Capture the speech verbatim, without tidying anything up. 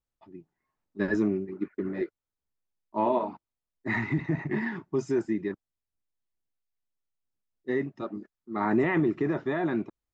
صاحبي، لازم نجيب كمية. اه. بص يا سيدي، انت ما هنعمل كده فعلا.